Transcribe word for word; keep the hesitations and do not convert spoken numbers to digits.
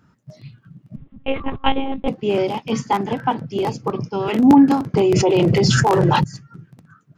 Esas paredes de piedra están repartidas por todo el mundo de diferentes formas.